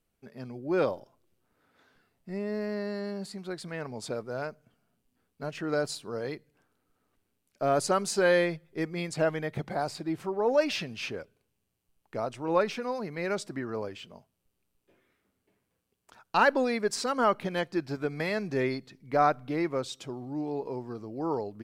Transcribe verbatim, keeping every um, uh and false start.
and will. Eh, seems like some animals have that. Not sure that's right. Uh, some say it means having a capacity for relationship. God's relational. He made us to be relational. I believe it's somehow connected to the mandate God gave us to rule over the world,